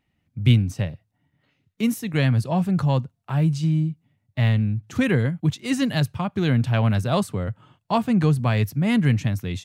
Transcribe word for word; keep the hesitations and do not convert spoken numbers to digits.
bins hai. Instagram is often called I G, and Twitter, which isn't as popular in Taiwan as elsewhere, often goes by its Mandarin translation,